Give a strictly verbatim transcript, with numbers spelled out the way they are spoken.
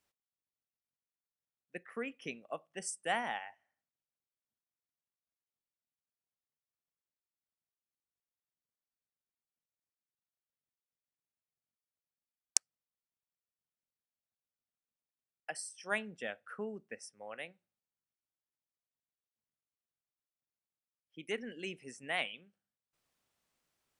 The creaking of the stair. A stranger called this morning. He didn't leave his name.